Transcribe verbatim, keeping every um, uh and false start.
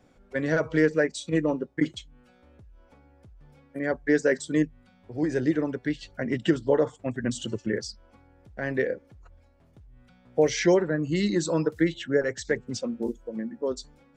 when you have players like Sunil on the pitch, when you have players like Sunil, who is a leader on the pitch, and it gives a lot of confidence to the players. And uh, for sure, when he is on the pitch, we are expecting some goals from him, because